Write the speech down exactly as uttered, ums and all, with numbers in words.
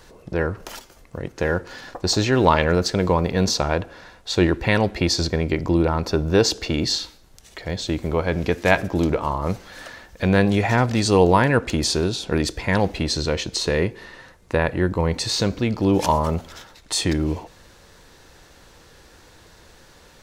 there, right there. This is your liner that's going to go on the inside. So your panel piece is going to get glued onto this piece. Okay, so you can go ahead and get that glued on. And then you have these little liner pieces, or these panel pieces, I should say, that you're going to simply glue on to